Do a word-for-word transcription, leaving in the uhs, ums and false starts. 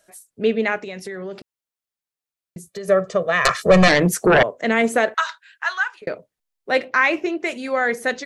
maybe not the answer you're looking for. Deserve to laugh when they're in school. And I said, oh, I love you. Like, I think that you are such a